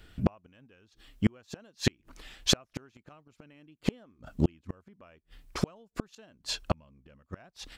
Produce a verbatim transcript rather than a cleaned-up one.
Bob Menendez, U S Senate seat. South Jersey Congressman Andy Kim leads Murphy by twelve percent among Democrats.